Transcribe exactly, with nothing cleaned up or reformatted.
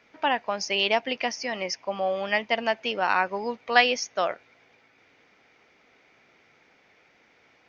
Para conseguir aplicaciones como una alternativa a Google Play Store.